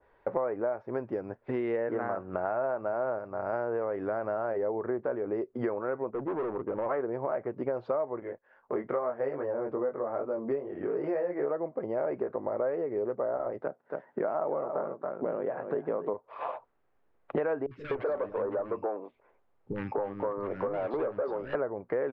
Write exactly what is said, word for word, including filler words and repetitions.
para bailar, ¿sí me entiendes? Sí, es y nada. El man, nada, nada, nada de bailar, nada, ella aburrido y tal. Y yo, le, y yo a uno le pregunté, pero ¿por qué no baila? Y me dijo, ah, es que estoy cansado porque hoy trabajé y mañana me toca trabajar también. Y yo le dije a ella que yo la acompañaba y que tomara a ella, que yo le pagaba y tal. tal. Y yo, ah, bueno, ah, tal, tal, bueno, ya hasta ahí quedó todo. Y era el día que se la pasó bailando con, con, con, con, con la amiga, o sea, con ella, con Kelly.